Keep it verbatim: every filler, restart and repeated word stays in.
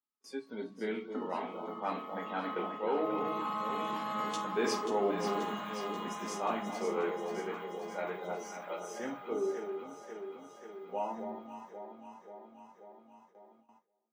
The system is built around the mechanical probe, and this probe is designed so that it, that it has a simple one